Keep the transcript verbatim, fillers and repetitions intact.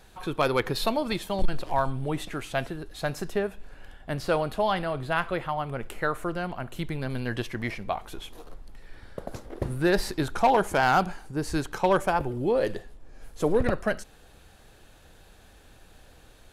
By the way, because some of these filaments are moisture sensitive, and so until I know exactly how I'm going to care for them, I'm keeping them in their distribution boxes. This is ColorFab. This is ColorFab wood. So we're going to print